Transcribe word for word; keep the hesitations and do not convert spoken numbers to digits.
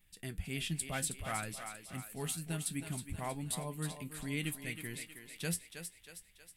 and patients by surprise and forces them to become problem solvers and creative thinkers just, just, just, just